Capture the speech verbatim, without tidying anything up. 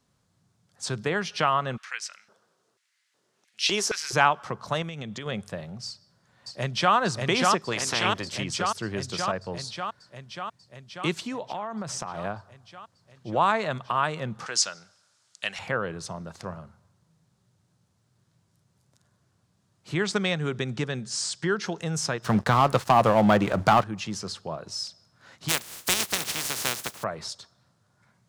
So there's John in prison. Jesus is out proclaiming and doing things. And John is and basically John, saying John, to Jesus John, through his disciples, John, and John, and John, if you are Messiah, why am I in prison and Herod is on the throne? Here's the man who had been given spiritual insight from God the Father Almighty about who Jesus was. He had faith in Jesus as the Christ.